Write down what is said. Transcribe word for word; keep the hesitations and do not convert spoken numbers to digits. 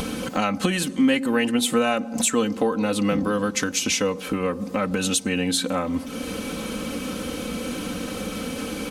Um, please make arrangements for that. It's really important as a member of our church to show up to our, our business meetings. Um,